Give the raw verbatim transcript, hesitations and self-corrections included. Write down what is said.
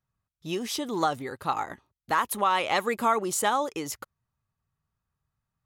You should love your car. That's why every car we sell is